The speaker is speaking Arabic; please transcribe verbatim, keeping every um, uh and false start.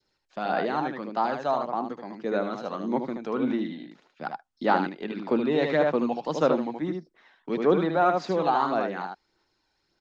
فيعني كنت عايز اعرف عندكم كده مثلا، ممكن تقول لي ف- يعني الكلية كده في المختصر المفيد، وتقول لي بقى في سوق العمل يعني.